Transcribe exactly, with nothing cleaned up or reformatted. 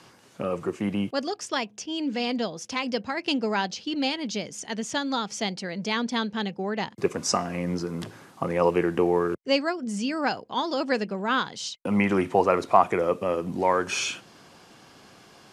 of graffiti. What looks like teen vandals tagged a parking garage he manages at the Sunloft Center in downtown Punta Gorda. Different signs and on the elevator doors. They wrote zero all over the garage. Immediately he pulls out of his pocket a, a large